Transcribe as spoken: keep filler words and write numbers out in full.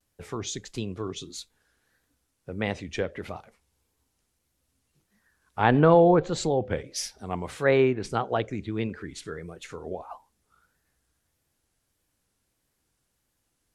the first sixteen verses of Matthew chapter five. I know it's a slow pace, and I'm afraid it's not likely to increase very much for a while.